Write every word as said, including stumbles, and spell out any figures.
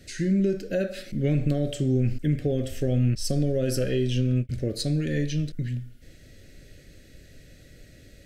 Streamlit app. We want now to import from Summarizer agent, import summary agent. We